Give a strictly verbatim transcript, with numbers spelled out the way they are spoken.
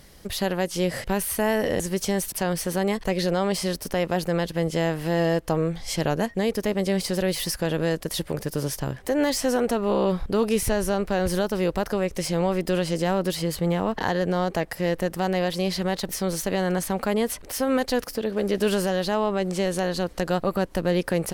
przerwać ich passę zwycięstw w całym sezonie. Także no myślę, że tutaj ważny mecz będzie w tą środę. No i tutaj będziemy chcieli zrobić wszystko, żeby te trzy punkty tu zostały. Ten nasz sezon to był długi sezon, pełen zlotów i upadków, jak to się mówi, dużo się działo, dużo się zmieniało, ale no tak, te dwa najważniejsze mecze są zostawione na sam koniec. To są mecze, od których będzie dużo zależało, będzie zależało od tego układ tabeli końca.